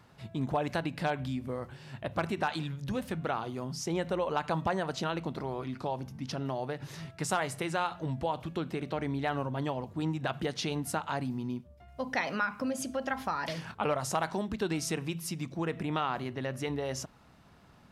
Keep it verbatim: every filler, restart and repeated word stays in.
in qualità di caregiver. È partita il due febbraio, segnatelo, la campagna vaccinale contro il covid diciannove, che sarà estesa un po' a tutto il territorio emiliano-romagnolo, quindi da Piacenza a Rimini. Ok, ma come si potrà fare? Allora, sarà compito dei servizi di cure primarie delle aziende